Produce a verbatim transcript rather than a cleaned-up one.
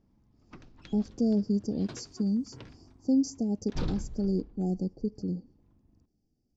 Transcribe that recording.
After a heated exchange, things started to escalate rather quickly.